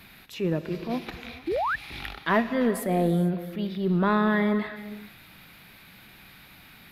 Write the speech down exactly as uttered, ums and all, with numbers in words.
Cheer up, people. After the saying, free your mind,